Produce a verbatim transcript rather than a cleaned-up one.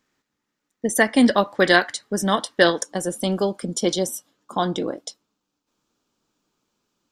The second aqueduct was not built as a single contiguous conduit.